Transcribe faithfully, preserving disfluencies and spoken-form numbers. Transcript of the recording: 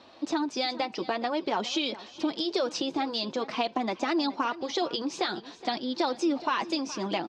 枪击案，但主办单位表示，从一九七三年就开办的嘉年华不受影响，将依照计划进行两